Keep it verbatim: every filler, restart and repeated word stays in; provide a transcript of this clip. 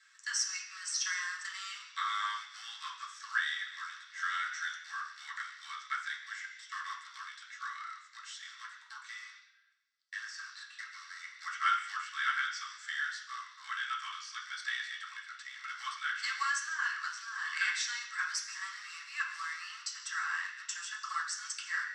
This week, Mister Anthony? Um, well, of the three, learning to drive, transport, and walk in the woods, I think we should start off with learning to drive, which seemed like a quirky, innocent, cute movie, which unfortunately I had some fears of going in. I thought it was like Miss Daisy twenty fifteen, but it wasn't actually. It was not, it was not. Actually, premise behind the movie of Learning to Drive, Patricia Clarkson's character